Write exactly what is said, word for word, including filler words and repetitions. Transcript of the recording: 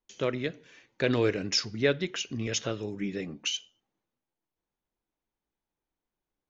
història que no eren soviètics ni estatunidencs.